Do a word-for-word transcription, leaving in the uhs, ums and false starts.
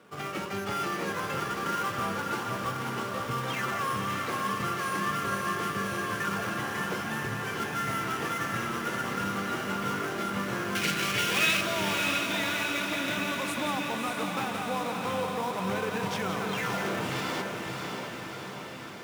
I'm ready to jump.